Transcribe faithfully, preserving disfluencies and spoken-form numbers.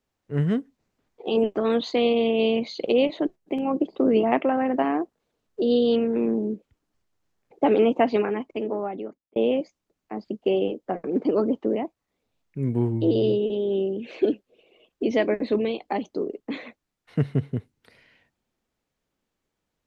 Ujú. Entonces, eso tengo que estudiar, la verdad. Y mm, también estas semanas tengo varios test, así que también tengo que estudiar. Bu. Y, y se resume a estudio.